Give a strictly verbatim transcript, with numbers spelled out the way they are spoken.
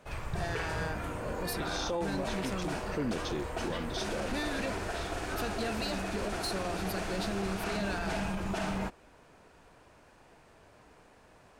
Uh, och så It's so men, much liksom, too primitive to understand. Hur, för att jag vet ju också, som sagt, jag känner ju flera